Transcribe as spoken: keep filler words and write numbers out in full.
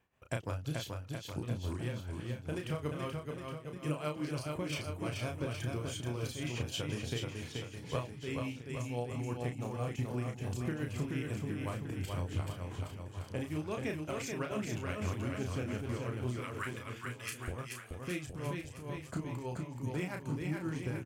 Atlantis, Atlantis, Atlantis, Atlantis, and they talk about, talk about, you know, I always ask the question, what happened to those civilizations? And they say, well, they evolved more technologically and spiritually, and they wiped themselves out. And if you look at our surroundings right now, you can send a few articles I've written before, Facebook, Google, they had computers that